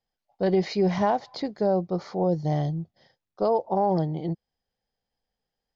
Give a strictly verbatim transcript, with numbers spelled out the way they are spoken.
But if you have to go before then, go on in